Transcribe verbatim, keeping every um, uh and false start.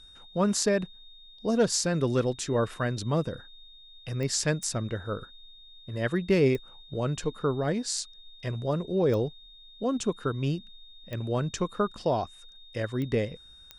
One said, "Let us send a little to our friend's mother." And they sent some to her. And every day one took her rice and one oil, one took her meat, and one took her cloth every day.